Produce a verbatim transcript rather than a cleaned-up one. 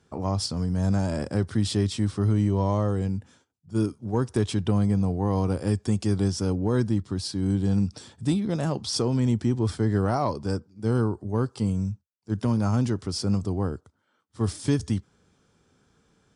Well, Stormy, man, I, I appreciate you for who you are and the work that you're doing in the world. I think it is a worthy pursuit. And I think you're going to help so many people figure out that they're working, they're doing one hundred percent of the work for fifty